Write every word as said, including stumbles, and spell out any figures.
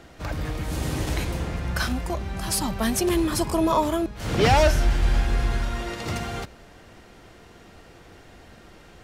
Kamu kok tak sopan sih main masuk ke rumah orang? Yes.